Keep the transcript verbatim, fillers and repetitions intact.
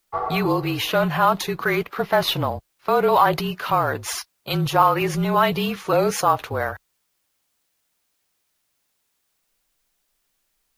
You will be shown how to create professional photo I D cards in Jolly's new I D Flow software.